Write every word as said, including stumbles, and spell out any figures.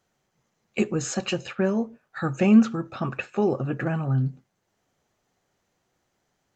It was such a thrill, her veins were pumped full of adrenaline.